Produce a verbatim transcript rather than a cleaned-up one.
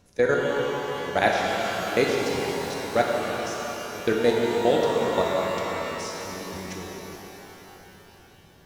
Therapy, rational patients to recognize that they're making multiple life